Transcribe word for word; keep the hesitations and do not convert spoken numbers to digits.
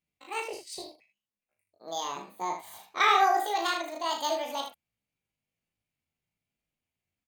And that's just cheap. Yeah, so, alright, well, we'll see what happens with that. Denver's next.